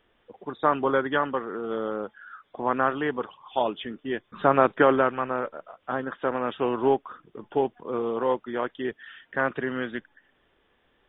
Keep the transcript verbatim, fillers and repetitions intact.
xursand bo'ladigan bir quvonarli bir hol, chunki san'atkorlar mana ayniqsa mana shu rock, pop, rock yoki country music